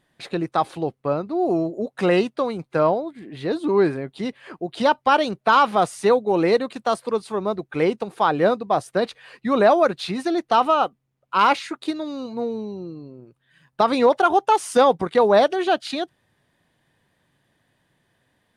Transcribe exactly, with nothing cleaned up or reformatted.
acho que ele tá flopando. O, o Cleiton, então, Jesus, o que, o que aparentava ser o goleiro e o que tá se transformando o Cleiton, falhando bastante. E o Léo Ortiz, ele tava, acho que num, num... tava em outra rotação, porque o Éder já tinha